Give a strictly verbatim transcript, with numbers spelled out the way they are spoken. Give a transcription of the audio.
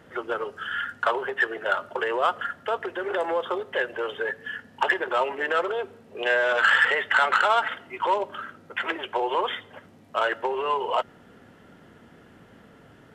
Claro, cago que se vina koleva, tapi tapi da moa sabe entonces. Aquí te da un dinarde, es tranja, hijo, tres bodos, hay bodo